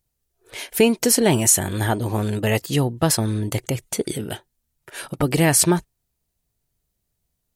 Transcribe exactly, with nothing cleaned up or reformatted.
För inte så länge sedan hade hon börjat jobba som detektiv. Och på gräsmattan